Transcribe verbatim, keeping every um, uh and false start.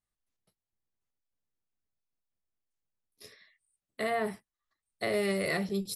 É, é, a gente